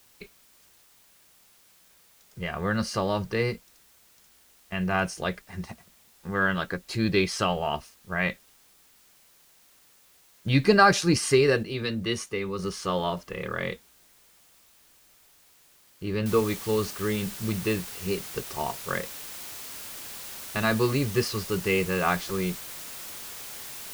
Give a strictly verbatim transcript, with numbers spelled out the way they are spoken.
Yeah, we're in a sell-off day, and that's like, we're in like a two-day sell-off, right? You can actually say that even this day was a sell-off day, right? Even though we closed green, we did hit the top, right? And I believe this was the day that actually